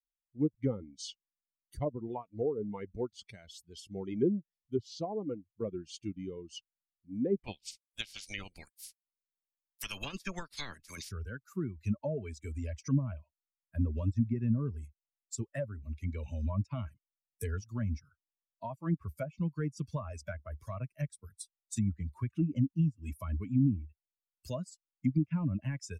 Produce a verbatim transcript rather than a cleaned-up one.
with guns. Covered a lot more in my Bortzcast this morning in the Solomon Brothers Studios, Naples. This is Neil Bortz. For the ones who work hard to ensure their crew can always go the extra mile, and the ones who get in early so everyone can go home on time, there's Grainger, offering professional-grade supplies backed by product experts so you can quickly and easily find what you need. Plus, you can count on access